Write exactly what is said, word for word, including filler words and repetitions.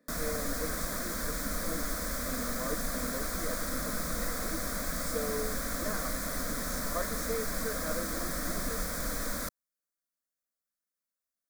Hard to say for sure how they're going to do this.